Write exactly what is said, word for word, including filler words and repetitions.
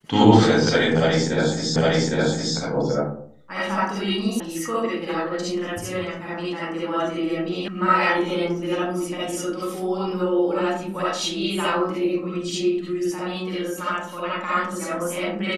Tu faresti, faresti la stessa, faresti la stessa cosa? Hai fatto benissimo perché la concentrazione capita tante volte degli ambiti, magari tenendo della musica di sottofondo o la tivù accesa, oltre che come dicevi tu giustamente lo smartphone accanto, siamo sempre